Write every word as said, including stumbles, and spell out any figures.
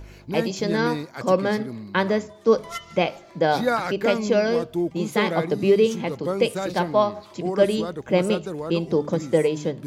Additional, Coleman understood that the architectural design of the building had to take Singapore's typical climate into consideration.